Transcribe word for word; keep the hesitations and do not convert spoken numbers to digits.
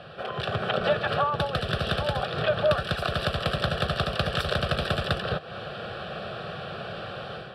Objective Bravo is destroyed. Good work.